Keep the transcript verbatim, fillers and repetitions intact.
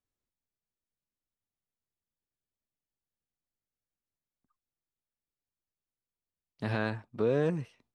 Ajá, bah,